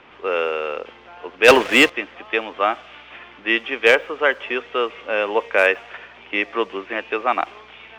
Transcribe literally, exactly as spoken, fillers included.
uh, os belos itens que temos lá de diversos artistas uh, locais que produzem artesanato.